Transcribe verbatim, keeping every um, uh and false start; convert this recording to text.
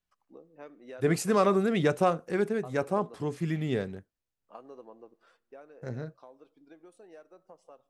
Hem Demek yerden istediğimi anladın değil taşıyabilir. mi? Yatağın, evet evet, Anladım yatağın anladım. profilini yani. Anladım anladım. Yani Hı e, hı. kaldırıp indirebiliyorsan yerden tasarruf